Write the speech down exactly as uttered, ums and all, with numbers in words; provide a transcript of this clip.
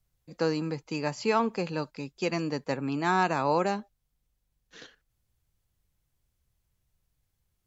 de investigación? ¿Qué es lo que quieren determinar ahora?